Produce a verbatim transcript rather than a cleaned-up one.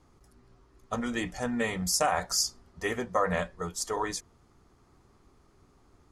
Under the pen name Sax, David Barnett wrote stories.